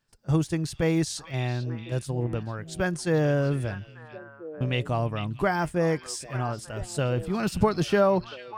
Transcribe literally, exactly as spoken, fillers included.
hosting space, and that's a little bit more expensive, and we make all of our own graphics and all that stuff. So if you want to support the show,